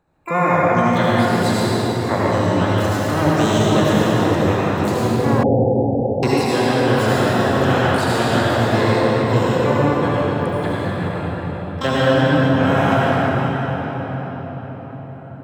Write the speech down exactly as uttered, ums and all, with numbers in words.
ก็มีการเสียชีวิตของหญิงวัยห้าปีและชายโรคติดเชื้อในกระแสเลือดจากเชื้อไวรัสเกิดโรคดังนั้น